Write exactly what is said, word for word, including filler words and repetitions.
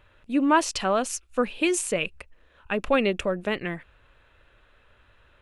You must tell us, for his sake." I pointed toward Ventnor.